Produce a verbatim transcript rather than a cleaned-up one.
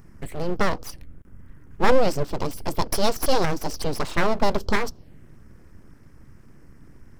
between bolts. One reason for this is that T S T allows us to use a higher bed of plastic